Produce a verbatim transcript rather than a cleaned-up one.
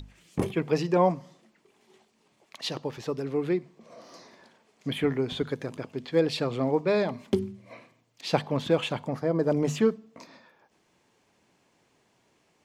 Monsieur le Président, cher professeur Delvolvé, Monsieur le secrétaire perpétuel, cher Jean Robert, chers consoeurs, chers confrères, mesdames, messieurs,